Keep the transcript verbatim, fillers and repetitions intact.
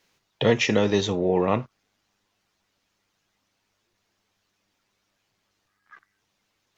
Don't you know there's a war on?